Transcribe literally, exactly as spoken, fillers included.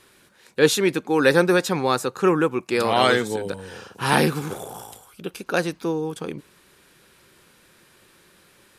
열심히 듣고 레전드 회차 모아서 글 올려볼게요. 아이고. 아이고 이렇게까지 또 저희